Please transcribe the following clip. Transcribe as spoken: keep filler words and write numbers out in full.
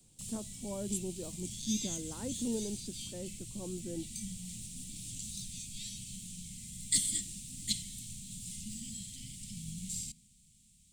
Folgen, wo wir auch mit Kita-Leitungen ins Gespräch gekommen sind.